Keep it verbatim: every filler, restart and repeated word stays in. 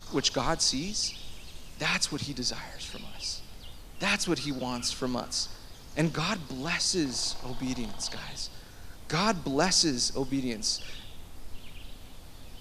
which God sees, that's what he desires from us. That's what he wants from us. And God blesses obedience, guys. God blesses obedience.